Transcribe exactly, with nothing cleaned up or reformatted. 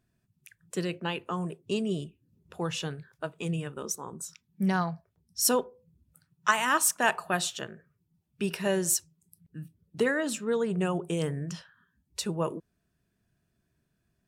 Did Ignite own any portion of any of those loans? No. So I ask that question because there is really no end to what